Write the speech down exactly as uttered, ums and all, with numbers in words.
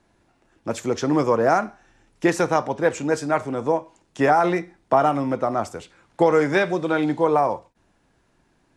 Να τους φιλοξενούμε δωρεάν και ύστερα θα αποτρέψουν έτσι να έρθουν εδώ και άλλοι παράνομοι μετανάστες. Κοροϊδεύουν τον ελληνικό λαό.